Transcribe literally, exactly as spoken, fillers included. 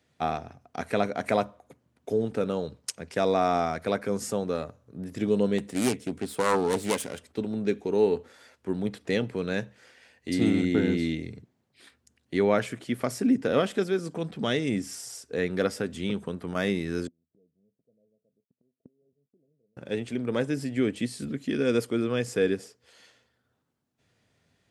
a, aquela, aquela conta, não, aquela, aquela canção da, de trigonometria que o pessoal, acho, acho que todo mundo decorou por muito tempo, né? Sim, conheço. E eu acho que facilita. Eu acho que às vezes quanto mais é engraçadinho, quanto mais a gente lembra mais das idiotices do que da- das coisas mais sérias.